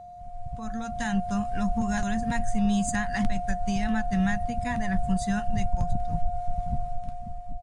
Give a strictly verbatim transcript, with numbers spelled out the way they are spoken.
Por lo tanto, los jugadores maximizan la expectativa matemática de la función de costo.